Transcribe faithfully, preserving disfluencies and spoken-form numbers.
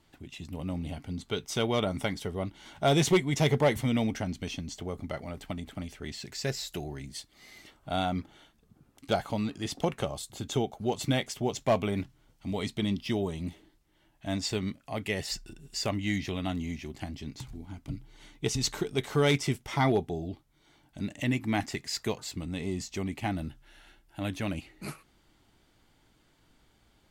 which is what normally happens. But uh, well done. Thanks to everyone. Uh, this week we take a break from the normal transmissions to welcome back one of twenty twenty-three's success stories. Um, back on this podcast to talk what's next, what's bubbling, and what he's been enjoying. And some, I guess, some usual and unusual tangents will happen. Yes, it's cr- the creative Powerball, an enigmatic Scotsman that is Johnny Cannon. Hello, Johnny.